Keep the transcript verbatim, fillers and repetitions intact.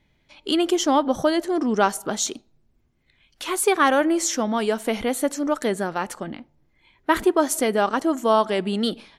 اینه که شما با خودتون رو راست باشین. کسی قرار نیست شما یا فهرستتون رو قضاوت کنه. وقتی با صداقت و واقع بینی